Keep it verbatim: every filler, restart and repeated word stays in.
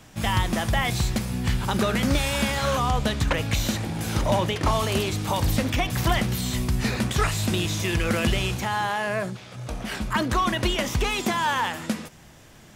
And the best. I'm gonna nail all the tricks, all the ollies, pops and kick flips. Trust me, sooner or later, I'm gonna be a skater.